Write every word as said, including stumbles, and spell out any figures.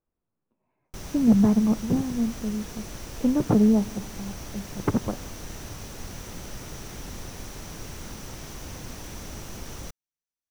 Sin embargo, nuevamente dijo que no podía aceptar esta propuesta.